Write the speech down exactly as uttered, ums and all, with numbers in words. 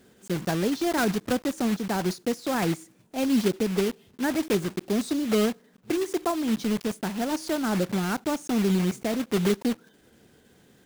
sendo a Lei Geral de Proteção de Dados Pessoais, L G P D, na defesa do consumidor, principalmente no que está relacionado com a atuação do Ministério Público,